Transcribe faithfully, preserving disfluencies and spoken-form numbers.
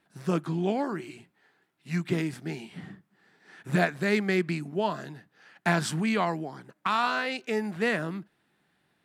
the glory you gave me, that they may be one as we are one. I in them